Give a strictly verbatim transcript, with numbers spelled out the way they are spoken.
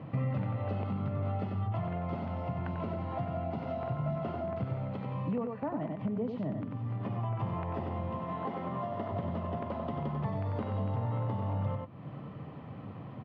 Your current conditions.